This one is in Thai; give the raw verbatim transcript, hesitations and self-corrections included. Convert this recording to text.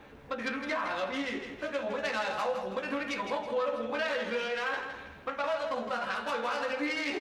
มันคือทุกอย่างอะพี่ถ้าเกิดผมไม่แต่งงานกับเขาผมไม่ได้ธุรกิจของครอบครัวแล้วผมไม่ได้อะไรเลยนะมันแปลว่าเราถูกตัดหางปล่อยวางเลยนะพี่